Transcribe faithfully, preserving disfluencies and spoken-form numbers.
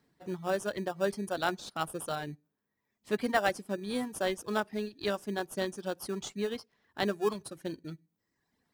Häuser in der Holtenser Landstraße sein. Für kinderreiche Familien sei es unabhängig ihrer finanziellen Situation schwierig, eine Wohnung zu finden.